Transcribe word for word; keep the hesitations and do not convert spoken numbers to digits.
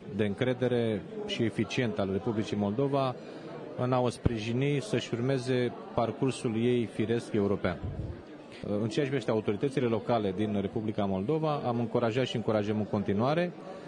de încredere și eficient al Republicii Moldova în a o sprijini să-și urmeze parcursul ei firesc european. În ceea ce privește autoritățile locale din Republica Moldova, am încurajat și încurajăm în continuare